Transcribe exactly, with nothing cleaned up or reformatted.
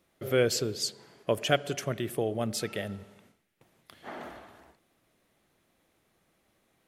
verses of chapter twenty-four once again.